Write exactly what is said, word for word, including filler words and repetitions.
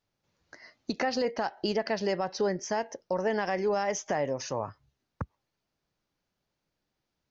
Ikasle eta irakasle batzuentzat ordenagailua ez da erosoa.